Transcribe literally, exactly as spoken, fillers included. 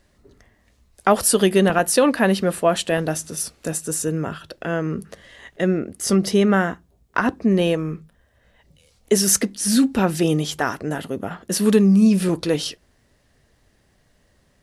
Auch zur Regeneration kann ich mir vorstellen, dass das, dass das Sinn macht. Ähm, ähm, zum Thema Abnehmen, ist, es gibt super wenig Daten darüber. Es wurde nie wirklich